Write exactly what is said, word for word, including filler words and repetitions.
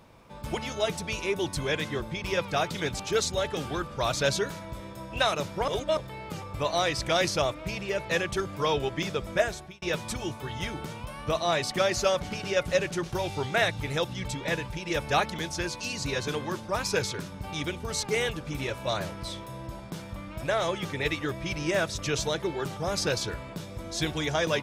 Would you like to be able to edit your P D F documents just like a word processor? Not a problem. The iSkysoft P D F Editor Pro will be the best P D F tool for you. The iSkysoft P D F Editor Pro for Mac can help you to edit P D F documents as easy as in a word processor, even for scanned P D F files. Now you can edit your P D Fs just like a word processor. Simply highlight